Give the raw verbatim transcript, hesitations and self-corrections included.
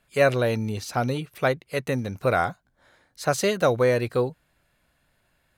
एयारलाइननि सानै फ्लाइट एटेन्डेन्टफोरा सासे दावबायारिखौ